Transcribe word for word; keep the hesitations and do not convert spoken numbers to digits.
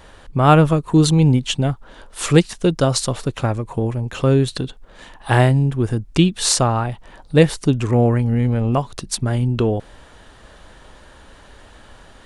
Marfa Kuzminichna flicked the dust off the clavichord and closed it, and, with a deep sigh, left the drawing-room and locked its main door.